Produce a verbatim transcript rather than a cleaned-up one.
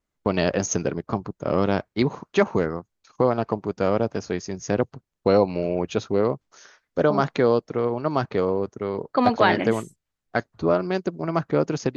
poner, encender mi computadora y ju- yo juego. Juego en la computadora, te soy sincero, pu- juego muchos juegos, pero Oh, más que otro, uno más que otro. ¿cómo Actualmente, un- cuáles? actualmente uno más que otro